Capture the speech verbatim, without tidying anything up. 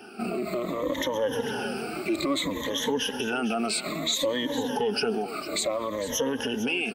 čoveku. I to smo preslušali. I dan danas stoji u kovčegu Saborne crkve. Mi